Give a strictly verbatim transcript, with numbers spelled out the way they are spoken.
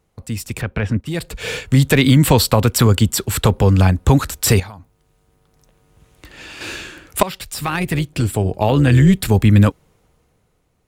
Statistiken präsentiert. Weitere Infos dazu gibt es auf toponline punkt c h. Fast zwei Drittel von allen Leuten, die bei einem